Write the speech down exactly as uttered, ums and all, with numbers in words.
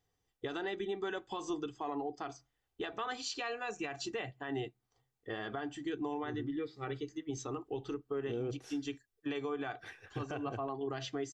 Ya da ne bileyim böyle puzzle'dır falan o tarz. Ya bana hiç gelmez gerçi de. Hani e, ben çünkü Hı normalde hı. biliyorsun hareketli bir insanım. Oturup böyle incik Evet. incik Lego'yla puzzle'la falan uğraşmayı